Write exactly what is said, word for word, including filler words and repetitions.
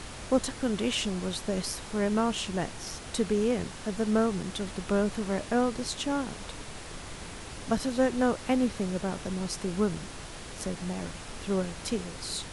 What a condition was this for a marchioness to be in at the moment of the birth of her eldest child! "But I don't know anything about the nasty woman," said Mary through her tears.